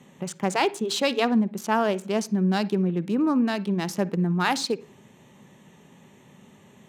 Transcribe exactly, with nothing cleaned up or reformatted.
рассказать. Еще Ева написала известную многим и любимую многими, особенно Машей,